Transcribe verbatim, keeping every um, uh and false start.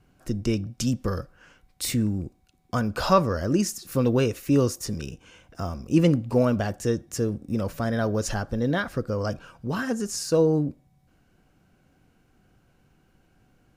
to dig deeper to uncover, at least from the way it feels to me. Um, even going back to, to, you know, finding out what's happened in Africa, like, why is it so